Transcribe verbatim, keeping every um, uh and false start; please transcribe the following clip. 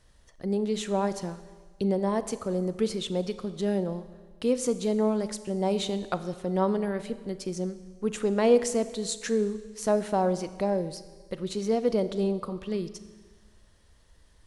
An English writer, in an article in the British Medical Journal, gives a general explanation of the phenomena of hypnotism, which we may accept as true so far as it goes, but which is evidently incomplete.